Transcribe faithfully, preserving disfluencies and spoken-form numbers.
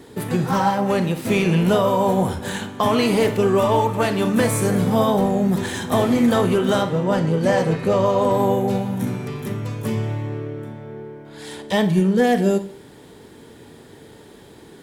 Lifting high when you're feeling low. Only hit the road when you're missing home. Only know you love her when you let her go. And you let her